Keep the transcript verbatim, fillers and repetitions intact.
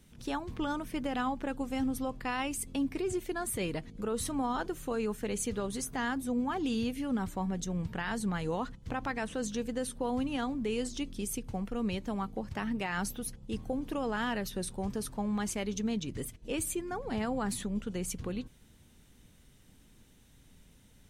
que é um plano federal para governos locais em crise financeira. Grosso modo, foi oferecido aos estados um alívio na forma de um prazo maior para pagar suas dívidas com a União, desde que se comprometam a cortar gastos e controlar as suas contas com uma série de medidas. Esse não é o assunto desse político.